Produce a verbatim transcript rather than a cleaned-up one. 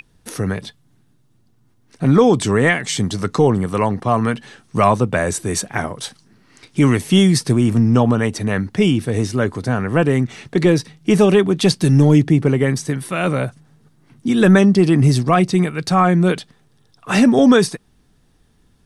from it. And Lord's reaction to the calling of the Long Parliament rather bears this out. He refused to even nominate an M P for his local town of Reading because he thought it would just annoy people against him further. He lamented in his writing at the time that, "I am almost